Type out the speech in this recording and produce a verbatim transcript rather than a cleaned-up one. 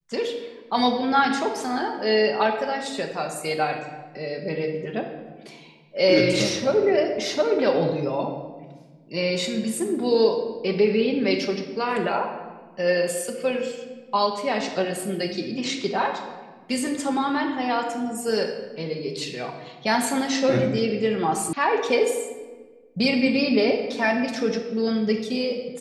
Ama bundan çok sana e, arkadaşça tavsiyeler e, verebilirim. E, Lütfen. şöyle şöyle oluyor. E, şimdi bizim bu ebeveyn ve çocuklarla e, sıfır altı yaş arasındaki ilişkiler bizim tamamen hayatımızı ele geçiriyor. Yani sana Hı şöyle hı. diyebilirim aslında. Herkes birbiriyle kendi çocukluğundaki